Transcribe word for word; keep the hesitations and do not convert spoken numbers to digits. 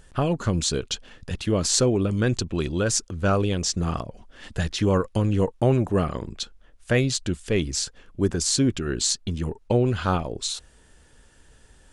How comes it that you are so lamentably less valiant now, that you are on your own ground, face to face with the suitors in your own house?